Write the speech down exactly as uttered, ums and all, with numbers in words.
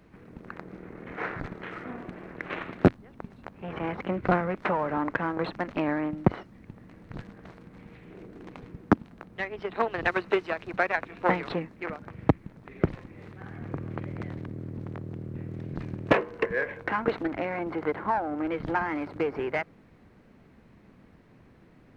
He's asking for a report on Congressman Ahrens. No, he's at home and the number's busy. I'll keep right after for you. Thank you. You're welcome. Yes? Congressman Ahrens is at home and his line is busy. That